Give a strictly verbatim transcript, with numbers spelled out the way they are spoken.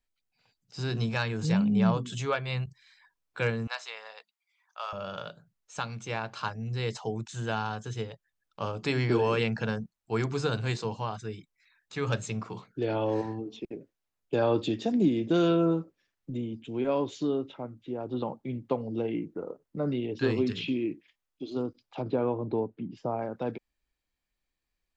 就是你刚刚有讲，你要出嗯去外面跟那些呃商家谈这些筹资啊，这些呃，对于我而对，言，可能我又不是很会说话，所以就很辛苦。了解了解。像你的，你主要是参加这种运动类的，那你也是会对对。去，就是参加过很多比赛啊，代表。